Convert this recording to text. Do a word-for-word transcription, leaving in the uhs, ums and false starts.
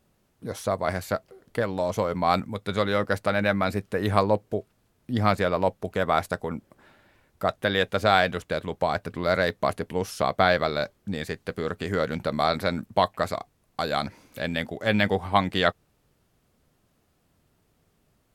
jossain vaiheessa kelloa soimaan, mutta se oli oikeastaan enemmän sitten ihan, loppu, ihan siellä loppukeväästä, kun katselin, että sääennusteet lupaa, että tulee reippaasti plussaa päivälle, niin sitten pyrki hyödyntämään sen pakkasajan ennen kuin, ennen kuin hankia